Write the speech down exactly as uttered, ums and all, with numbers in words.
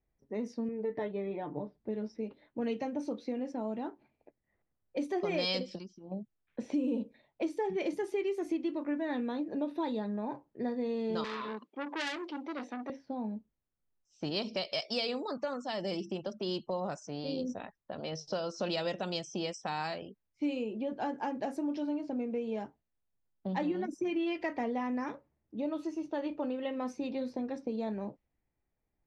es un detalle, digamos, pero sí. Bueno, hay tantas opciones ahora. Estas Con de, Netflix, ¿sí? sí, estas de, estas series así tipo Criminal Minds no fallan, ¿no? Las de No, True Crime, qué interesantes son. sí, es que, eh, y hay un montón, ¿sabes? De distintos tipos, así, Sí, ¿sabes? También so- solía ver también C S I. sí, yo a- a- hace muchos años también veía. Hay una Ujú. serie catalana, yo no sé si está disponible en más sitios, está en castellano,